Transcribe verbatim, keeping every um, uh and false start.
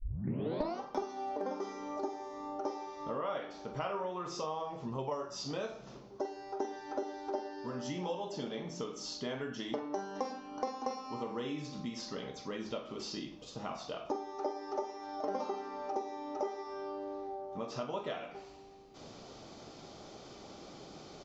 Alright, the Patter Roller song from Hobart Smith. We're in G modal tuning, so it's standard G with a raised B string. It's raised up to a C, just a half step. And let's have a look at it.